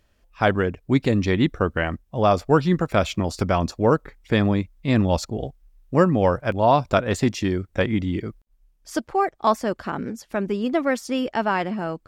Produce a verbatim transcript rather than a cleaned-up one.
Hybrid Weekend J D program allows working professionals to balance work, family, and law school. Learn more at law dot s h u dot e d u. Support also comes from the University of Idaho